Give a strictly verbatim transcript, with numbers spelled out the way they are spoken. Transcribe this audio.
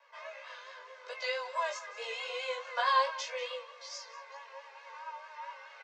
but it was in my dreams.